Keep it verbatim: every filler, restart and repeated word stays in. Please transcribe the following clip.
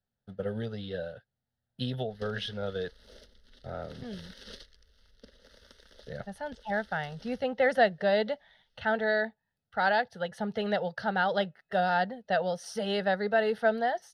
but a really uh, evil version of it. Um, hmm. Yeah. That sounds terrifying. Do you think there's a good counter product, like something that will come out like God that will save everybody from this?